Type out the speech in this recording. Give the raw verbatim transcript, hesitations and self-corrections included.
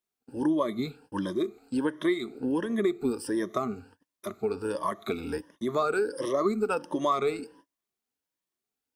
உருவாகி உள்ளது. இவற்றை ஒருங்கிணைப்பு செய்யத்தான் தற்பொழுது ஆட்கள் இல்லை. இவ்வாறு ரவீந்திரநாத் குமாரை